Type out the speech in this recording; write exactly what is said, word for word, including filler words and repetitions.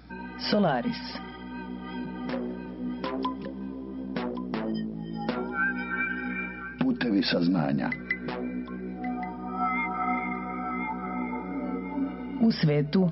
solares. Putevi saznanja. U svetu